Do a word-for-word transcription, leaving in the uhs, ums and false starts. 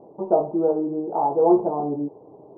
shall do everything. Ah, that one cannot really.